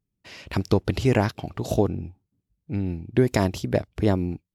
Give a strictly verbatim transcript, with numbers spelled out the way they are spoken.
ทำตัวเป็นที่รักของทุกคนอืมด้วยการที่แบบพยายาม